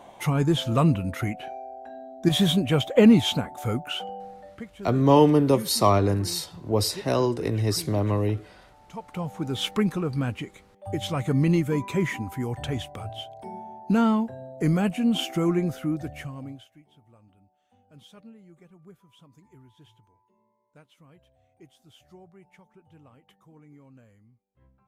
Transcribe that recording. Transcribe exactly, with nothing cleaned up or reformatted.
Try this London treat. This isn't just any snack, folks. A moment of silence was held in his memory. Topped off with a sprinkle of magic. It's like a mini vacation for your taste buds. Now, imagine strolling through the charming streets of London and suddenly you get a whiff of something irresistible. That's right, it's the strawberry chocolate delight calling your name.